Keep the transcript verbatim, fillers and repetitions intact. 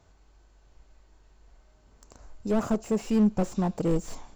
я хочу фильм посмотреть